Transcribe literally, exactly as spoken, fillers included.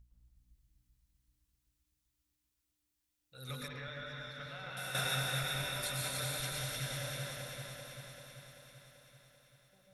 Lo que te iba a mencionar,